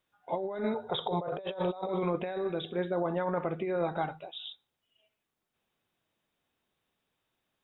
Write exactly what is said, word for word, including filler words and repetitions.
Owen es converteix en l'amo d'un hotel després de guanyar una partida de cartes.